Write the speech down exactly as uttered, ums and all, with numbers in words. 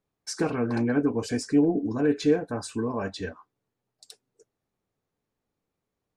Ezkerraldean geratuko zaizkigu udaletxea eta Zuloaga etxea.